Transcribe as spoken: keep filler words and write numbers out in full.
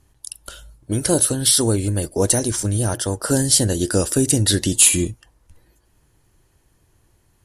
明特村是位于美国加利福尼亚州克恩县的一个非建制地区。